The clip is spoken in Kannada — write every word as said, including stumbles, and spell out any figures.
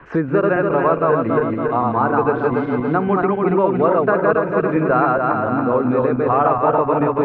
ಸ್ವಿಟ್ಜರ್ಲೆಂಡ್ ಪ್ರವಾಸದಲ್ಲಿ ಆ ಮಾರ್ಗದರ್ಶಿ ನಮ್ಮೊಟ್ಟಿಗೆ ಕುಡಿಯುವ ಒರಟಾದ ಪರಿಸರದಿಂದ ನಮ್ಮ ಮೇಲೆ ಬಹಳ ಪಾಪ ಬಂದಿತ್ತು.